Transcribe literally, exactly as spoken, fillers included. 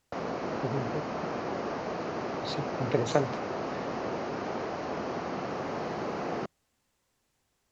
Ujú. Sí, interesante.